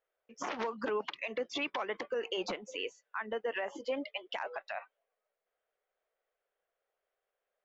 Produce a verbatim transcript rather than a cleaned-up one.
States were grouped into three political agencies under the Resident in Calcutta.